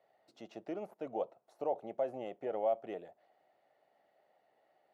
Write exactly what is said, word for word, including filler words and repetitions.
две тысячи четырнадцатый год в срок не позднее первого апреля